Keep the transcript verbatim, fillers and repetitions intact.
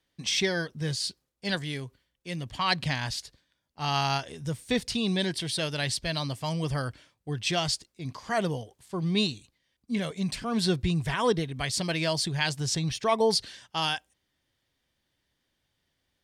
share this interview in the podcast. Uh, the fifteen minutes or so that I spent on the phone with her were just incredible for me, you know, in terms of being validated by somebody else who has the same struggles. Uh,